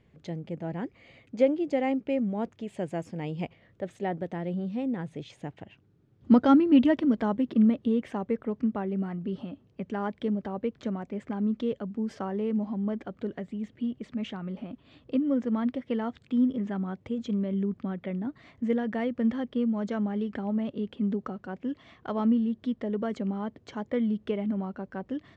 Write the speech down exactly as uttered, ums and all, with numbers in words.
जंग के दौरान जंगी जराइम पे मौत की सज़ा सुनाई है। तफसीलात बता रही हैं नाजिश सफ़र। मकामी मीडिया के मुताबिक इनमें एक साबिक रुकन पार्लिमान भी हैं। इतलात के मुताबिक जमात इस्लामी के अबू साले मोहम्मद अब्दुल अजीज़ भी इसमें शामिल हैं। इन मुल्ज़मान के खिलाफ तीन इल्ज़ामात थे, जिनमें लूट मार करना, ज़िला गायबंधा के मौजा माली गाँव में एक हिंदू का कातिल, अवामी लीग की तलबा जमात छात्र लीग के रहनुमा का कातिल